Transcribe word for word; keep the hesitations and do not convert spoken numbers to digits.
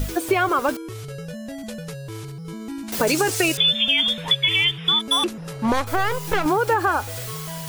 तस्याम् अव परिवर्तयति महान् प्रमोदः।